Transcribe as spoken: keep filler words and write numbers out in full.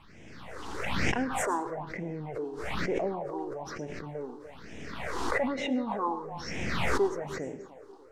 Outside in the community, the old world was with me. Traditional homes, businesses,